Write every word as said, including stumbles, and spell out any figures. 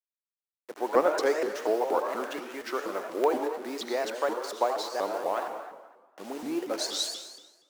If we're going to take control of our energy future and avoid these gas price spikes down the line, then we need a system